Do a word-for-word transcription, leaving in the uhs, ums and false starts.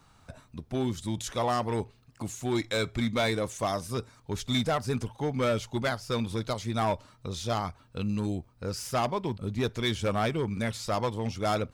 Depois do descalabro que foi a primeira fase, hostilidades entre clubes começam nos oitavos de final já no sábado, dia três de janeiro. Neste sábado vão jogar